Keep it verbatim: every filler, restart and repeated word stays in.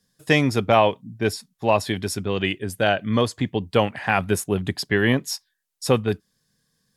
things about this philosophy of disability is that most people don't have this lived experience. So the